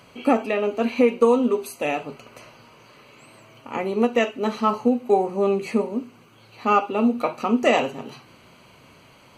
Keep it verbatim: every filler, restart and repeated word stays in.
घातल्यानंतर हे दोन लूप्स तयार होतात आणि मग त्यातनं हा हूक ओढून घेऊन हा आपला मुकाखांब तयार झाला.